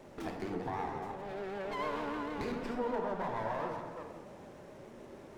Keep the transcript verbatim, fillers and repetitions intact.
Acting live. Mutual of Omaha's